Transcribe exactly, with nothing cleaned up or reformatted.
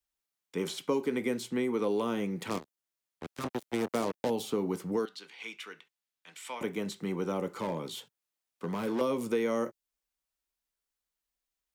They have spoken against me with a lying tongue, and trampled me about also with words of hatred, and fought against me without a cause. For my love they are